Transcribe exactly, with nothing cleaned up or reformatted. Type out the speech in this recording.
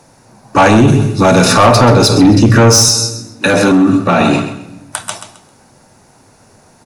Bai war der Vater des Politikers Evan Bai.